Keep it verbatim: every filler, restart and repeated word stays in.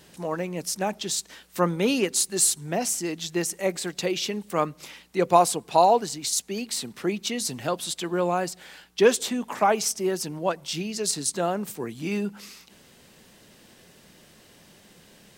morning. It's not just from me, it's this message, this exhortation from the Apostle Paul as he speaks and preaches and helps us to realize just who Christ is and what Jesus has done for you